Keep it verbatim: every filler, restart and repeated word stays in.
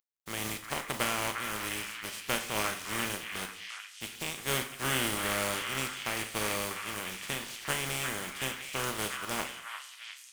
I mean, you talk about, you know, these, these specialized units, but you can't go through uh, any type of, you know, intense training or intense service without